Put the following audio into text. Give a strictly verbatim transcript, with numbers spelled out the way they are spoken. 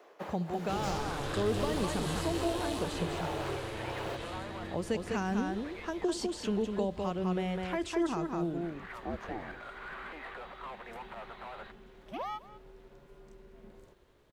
공부가 절반 이상 성공한 것입니다. 어색한 한국식 중국어 발음에 탈출하고